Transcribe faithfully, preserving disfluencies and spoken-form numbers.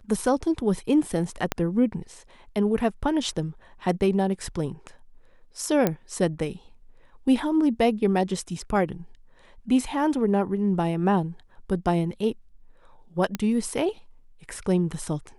The Sultan was incensed at their rudeness, and would have punished them had they not explained. "Sir," said they, "we humbly beg your Majesty's pardon. These hands were not written by a man, but by an ape." "What do you say?" exclaimed the Sultan.